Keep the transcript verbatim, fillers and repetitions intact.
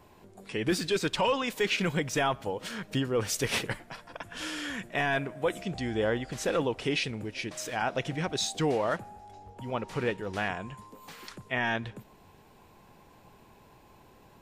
Okay, this is just a totally fictional example. Be realistic here. And what you can do there, you can set a location which it's at. Like if you have a store, you want to put it at your land. And